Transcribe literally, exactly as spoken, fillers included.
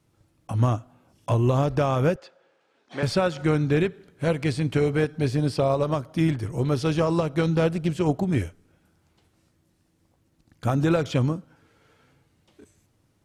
Ama Allah'a davet mesaj gönderip herkesin tövbe etmesini sağlamak değildir. O mesajı Allah gönderdi, kimse okumuyor. Kandil akşamı